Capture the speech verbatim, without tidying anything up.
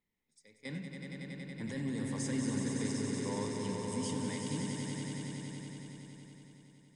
Taken, and then we emphasize on the basic role in decision making.